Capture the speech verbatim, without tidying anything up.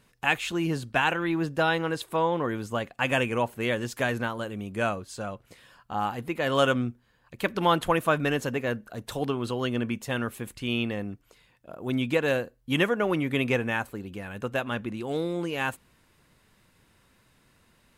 actually his battery was dying on his phone, or he was like, I got to get off the air. This guy's not letting me go. So uh, I think I let him, I kept him on twenty-five minutes. I think I, I told him it was only going to be ten or fifteen. And uh, when you get a, you never know when you're going to get an athlete again. I thought that might be the only athlete